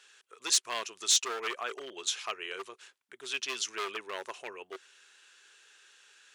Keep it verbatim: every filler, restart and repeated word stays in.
This part of the story I always hurry over, because it is really rather horrible.